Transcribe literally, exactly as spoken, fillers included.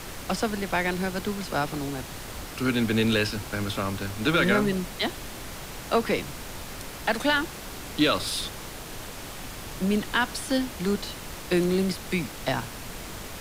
Og så vil jeg bare gerne høre, hvad du vil svare på nogle af dem. Du hører din veninde Lasse, hvad han vil svare om det. Men det vil jeg, jeg gerne. Min... Ja. Okay. Er du klar? Yes. Min absolut yndlingsby er...